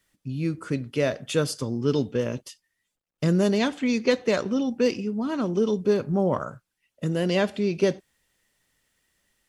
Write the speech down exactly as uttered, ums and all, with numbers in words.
you could get just a little bit. And then after you get that little bit, you want a little bit more. And then after you get